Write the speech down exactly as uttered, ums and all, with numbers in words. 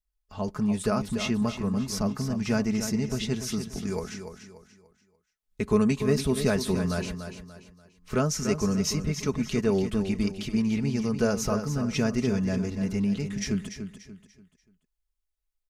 Halkın yüzde altmışı Macron'un salgınla mücadelesini başarısız buluyor. Ekonomik ve sosyal sorunlar. Fransız ekonomisi pek çok ülkede olduğu gibi iki bin yirmi yılında salgınla mücadele önlemleri nedeniyle küçüldü.